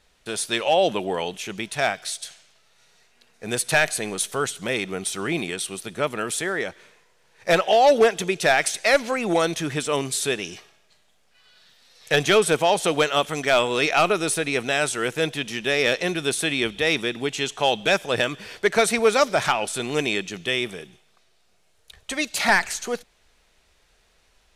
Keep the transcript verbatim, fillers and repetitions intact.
that all the world should be taxed. And this taxing was first made when Cyrenius was the governor of Syria. And all went to be taxed, everyone to his own city. And Joseph also went up from Galilee, out of the city of Nazareth, into Judea, into the city of David, which is called Bethlehem, because he was of the house and lineage of David, to be taxed with